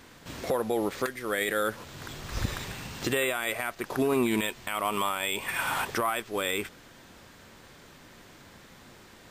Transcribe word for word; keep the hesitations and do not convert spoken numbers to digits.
portable refrigerator. Today I have the cooling unit out on my driveway.